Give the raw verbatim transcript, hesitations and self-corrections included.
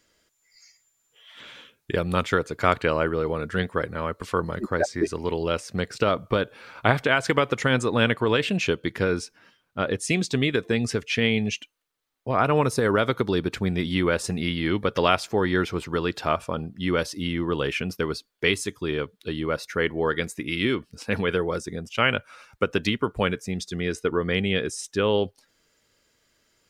Yeah, I'm not sure it's a cocktail I really want to drink right now. I prefer my crises exactly. a little less mixed up. But I have to ask about the transatlantic relationship, because uh, it seems to me that things have changed. Well, I don't want to say irrevocably between the U S and E U, but the last four years was really tough on U S E U relations. There was basically a, a U S trade war against the E U, the same way there was against China. But the deeper point, it seems to me, is that Romania is still